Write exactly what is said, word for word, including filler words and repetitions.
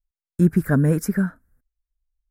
Epigrammatiker